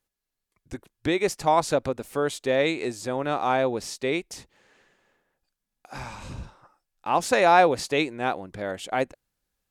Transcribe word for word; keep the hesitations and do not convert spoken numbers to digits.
the biggest toss-up of the first day is Zona, Iowa State. I'll say Iowa State in that one, Parrish. I